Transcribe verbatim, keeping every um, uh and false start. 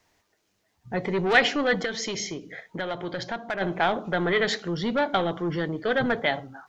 Atribueixo l'exercici de la potestat parental de manera exclusiva a la progenitora materna.